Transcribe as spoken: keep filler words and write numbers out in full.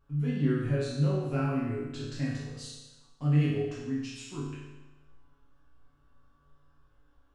The vineyard has no value to Tantalus, unable to reach its fruit.